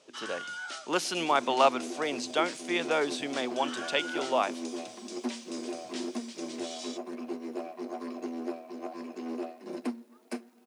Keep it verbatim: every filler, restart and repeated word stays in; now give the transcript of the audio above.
today. Listen, my beloved friends, don't fear those who may want to take your life.